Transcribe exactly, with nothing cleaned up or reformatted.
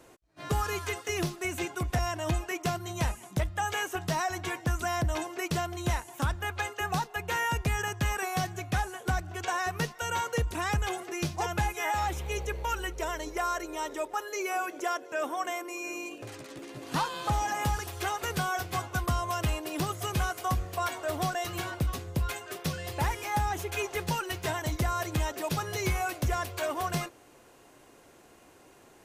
गोरी चिट्टी हुंदी सी तू टैन हुंदी जानी है जट्टां दे स्टाइल च डिजाइन हुंदी जानी है साडे पिंड वध गया गेड़े तेरे अज कल लगदा है मित्तरां दी फैन हुंदी जानी है आशिकी च भुल जाण यारियां जो बल्लीए ओ जट होणे नी हम वाले अणखां दे नाल पुत्त मावां ने नी हुस्ना तो पट होणे नी पै गया आशिकी च भुल जाण यारियां जो बल्लीए ओ जट होणे।